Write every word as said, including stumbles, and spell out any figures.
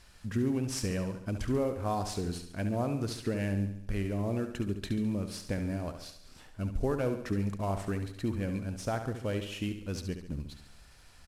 drew in sail, and threw out hawsers, and on the strand paid honour to the tomb of Sthenelus, and poured out drink offerings to him, and sacrificed sheep as victims.